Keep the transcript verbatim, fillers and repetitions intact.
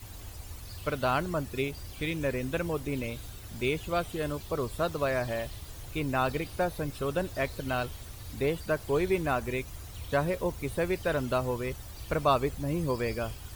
ਪ੍ਰਧਾਨ ਮੰਤਰੀ ਸ਼੍ਰੀ ਨਰਿੰਦਰ ਮੋਦੀ ਨੇ ਦੇਸ਼ਵਾਸੀਆਂ ਨੂੰ ਭਰੋਸਾ ਦਿਵਾਇਆ ਹੈ ਕਿ ਨਾਗਰਿਕਤਾ ਸੰਸ਼ੋਧਨ ਐਕਟ ਨਾਲ ਦੇਸ਼ ਦਾ ਕੋਈ ਵੀ ਨਾਗਰਿਕ, ਚਾਹੇ ਉਹ ਕਿਸੇ ਵੀ ਧਰਮ ਦਾ ਹੋਵੇ, ਪ੍ਰਭਾਵਿਤ ਨਹੀਂ ਹੋਵੇਗਾ।